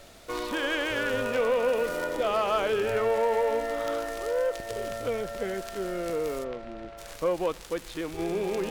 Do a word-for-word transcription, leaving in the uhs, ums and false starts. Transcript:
снюсаю. Вот почему